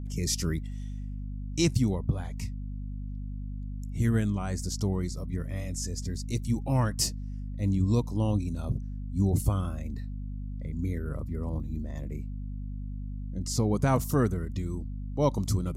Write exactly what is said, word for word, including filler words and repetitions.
history. If you are Black, herein lies the stories of your ancestors. If you aren't, and you look long enough, you will find a mirror of your own humanity. And so without further ado, welcome to another